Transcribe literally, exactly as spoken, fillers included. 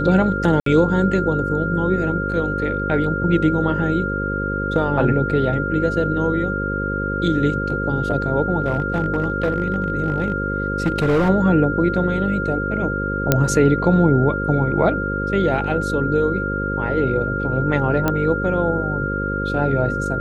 Nosotros éramos tan amigos antes, cuando fuimos novios, éramos que aunque había un poquitico más ahí, o sea, Vale. lo que ya implica ser novio, y listo. Cuando se acabó, como quedamos tan buenos términos, dijimos, hey, si quieres vamos a hablar un poquito menos y tal, pero vamos a seguir como igual, como igual. Sí, ya al sol de hoy, ay, yo- somos mejores amigos, pero, o sea, yo a veces saco